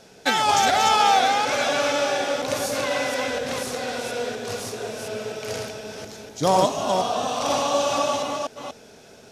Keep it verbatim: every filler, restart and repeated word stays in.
John.